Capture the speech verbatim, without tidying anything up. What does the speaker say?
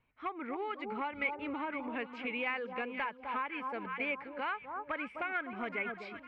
हम रोज घर में इम्हर उम्हर छिड़ियाल गंदा थारी सब देख क परेशान भ जाई छी।